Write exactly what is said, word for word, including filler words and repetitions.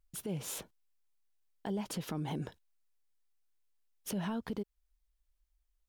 What's this? A letter from him. So how could it...